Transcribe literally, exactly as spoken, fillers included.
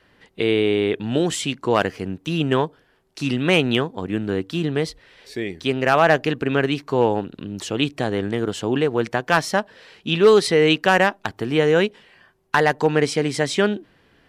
eh, músico argentino, quilmeño, oriundo de Quilmes, sí. quien grabara aquel primer disco solista del Negro Soule, Vuelta a Casa, y luego se dedicara, hasta el día de hoy, a la comercialización